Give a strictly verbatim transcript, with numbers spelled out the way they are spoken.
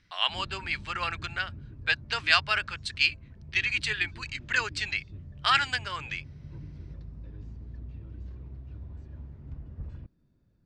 ఆమోదం ఇవ్వరు అనుకున్న పెద్ద వ్యాపార ఖర్చుకి తిరిగి చెల్లింపు ఇప్పుడే వచ్చింది. ఆనందంగా ఉంది.